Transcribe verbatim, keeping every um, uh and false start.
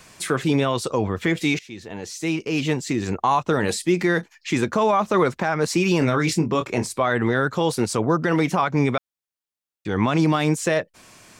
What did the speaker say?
For females over fifty, she's an estate agent, she's an author and a speaker. She's a co-author with Pat Mesiti in the recent book Inspired Miracles. And so we're going to be talking about your money mindset,